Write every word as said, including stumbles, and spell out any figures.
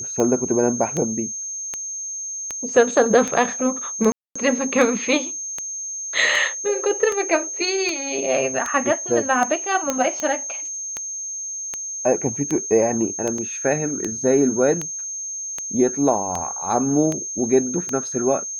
السؤال ده كنت بنام بحلم بيه. المسلسل ده في آخره من كتر ما كان فيه من كتر ما كان فيه يعني حاجات بس ملعبكة ما بقتش أركز. آه، كان في تو- يعني انا مش فاهم ازاي الواد يطلع عمه وجده في نفس الوقت.